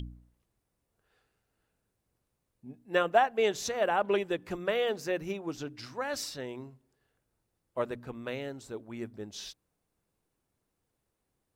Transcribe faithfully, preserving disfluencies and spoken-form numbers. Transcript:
Now, that being said, I believe the commands that he was addressing are the commands that we have been studying.